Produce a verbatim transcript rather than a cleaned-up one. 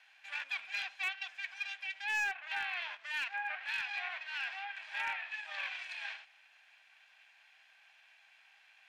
Fanno, fanno figure di merda! Bravo, bravo, bravo!